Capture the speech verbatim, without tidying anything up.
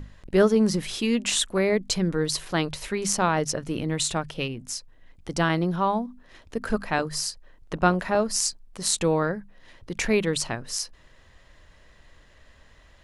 Buildings of huge squared timbers flanked three sides of the inner stockades: the dining hall, the cookhouse, the bunkhouse, the store, the trader's house.